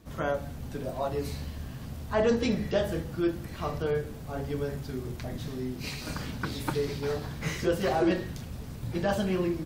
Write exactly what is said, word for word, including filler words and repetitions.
prep to the audience. I don't think that's a good counter argument to actually say, you know. Seriously, I mean, it doesn't really